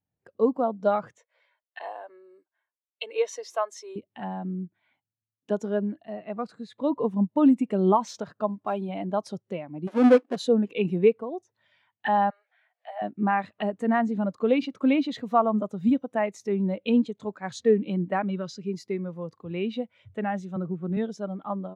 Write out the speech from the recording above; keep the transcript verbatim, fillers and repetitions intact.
ik ook wel dacht, um, in eerste instantie, um, dat er een, uh, er wordt gesproken over een politieke lastercampagne en dat soort termen. Die vond ik persoonlijk ingewikkeld. Um, uh, maar uh, ten aanzien van het college, het college is gevallen omdat er vier partijen steunden. Eentje trok haar steun in, daarmee was er geen steun meer voor het college. Ten aanzien van de gouverneur is dat een ander